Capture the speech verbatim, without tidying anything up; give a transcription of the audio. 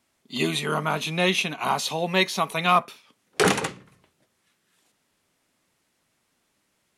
Use your imagination, asshole. Make something up.